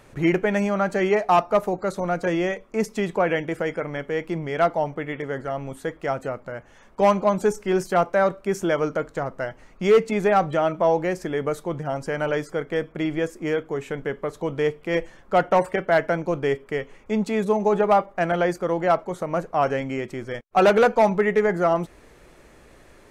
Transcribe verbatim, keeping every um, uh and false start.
भीड़ पे नहीं होना चाहिए, आपका फोकस होना चाहिए इस चीज को आइडेंटिफाई करने पे कि मेरा कॉम्पिटिटिव एग्जाम मुझसे क्या चाहता है, कौन कौन से स्किल्स चाहता है और किस लेवल तक चाहता है। ये चीजें आप जान पाओगे सिलेबस को ध्यान से एनालाइज करके, प्रीवियस ईयर क्वेश्चन पेपर्स को देख के, कट ऑफ के पैटर्न को देख के। इन चीजों को जब आप एनालाइज करोगे आपको समझ आ जाएंगी ये चीजें। अलग अलग कॉम्पिटिटिव एग्जाम्स